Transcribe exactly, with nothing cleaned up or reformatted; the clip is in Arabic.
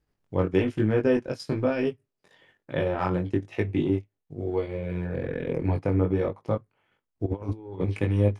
وأربعين في المِيّة ده يتقسّم بقى إيه، آآ على أنتِ بتحبّي إيه، ومهتمة بإيه أكتر، وبرضه إمكانياتِك.